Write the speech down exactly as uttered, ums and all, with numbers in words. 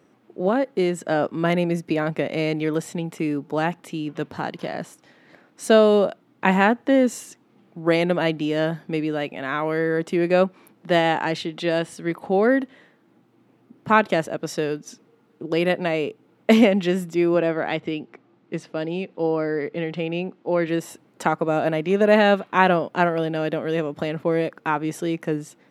What is up? My name is Bianca, and you're listening to Black Tea, the podcast. So I had this random idea, maybe like an hour or two ago, that I should just record podcast episodes late at night and just do whatever I think is funny or entertaining, or just talk about an idea that I have. I don't, I don't really know. I don't really have a plan for it, obviously, because